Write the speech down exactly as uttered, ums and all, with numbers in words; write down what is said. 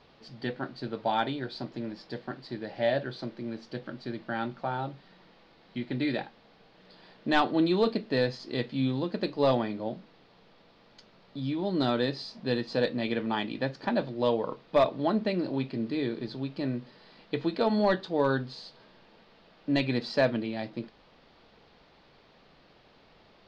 different to the body, or something that's different to the head, or something that's different to the ground cloud, you can do that. Now when you look at this, if you look at the glow angle, you will notice that it's set at negative ninety. That's kind of lower, but one thing that we can do is we can, if we go more towards negative seventy, I think